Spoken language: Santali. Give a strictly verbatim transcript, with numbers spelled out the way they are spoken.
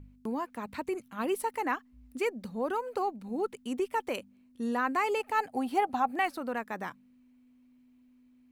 ᱱᱚᱣᱟ ᱠᱟᱛᱷᱟ ᱛᱮᱧ ᱟᱹᱲᱤᱥ ᱟᱠᱟᱱᱟ ᱡᱮ ᱫᱷᱚᱨᱚᱢ ᱫᱚ ᱵᱷᱩᱛ ᱤᱫᱤ ᱠᱟᱛᱮ ᱞᱟᱸᱫᱟᱭ ᱞᱮᱠᱟᱱ ᱩᱭᱦᱟᱹᱨ ᱵᱷᱟᱵᱱᱟᱭ ᱥᱚᱫᱚᱨ ᱟᱠᱟᱫᱟ ᱾